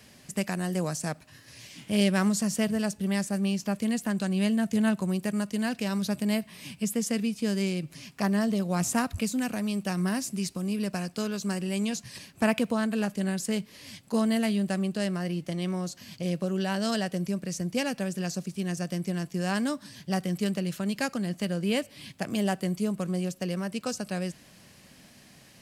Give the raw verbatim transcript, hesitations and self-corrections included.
este canal de WhatsApp. Eh, vamos a ser de las primeras administraciones, tanto a nivel nacional como internacional, que vamos a tener este servicio de canal de WhatsApp, que es una herramienta más disponible para todos los madrileños para que puedan relacionarse con el Ayuntamiento de Madrid. Tenemos, eh, por un lado, la atención presencial a través de las oficinas de atención al ciudadano, la atención telefónica con el cero diez, también la atención por medios telemáticos a través de